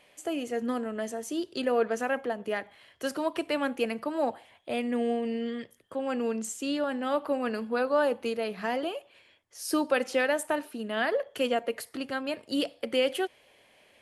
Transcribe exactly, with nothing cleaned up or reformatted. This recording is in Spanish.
y dices, no, no, no es así, y lo vuelves a replantear. Entonces como que te mantienen como en un, como en un sí o no, como en un juego de tira y jale, súper chévere hasta el final, que ya te explican bien, y de hecho